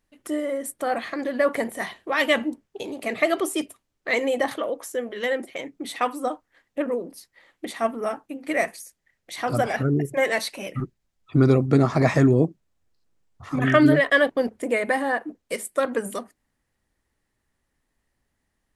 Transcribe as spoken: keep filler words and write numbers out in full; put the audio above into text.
جبت ستار الحمد لله، وكان سهل وعجبني، يعني كان حاجة بسيطة، مع اني داخلة اقسم بالله الامتحان مش حافظة الرولز، مش حافظة الجرافس، مش حافظة طب الأ- حلو. اسماء الاشكال. احمد ربنا، حاجة حلوة اهو. ما الحمد الحمد لله. لله انا كنت جايباها ستار بالظبط.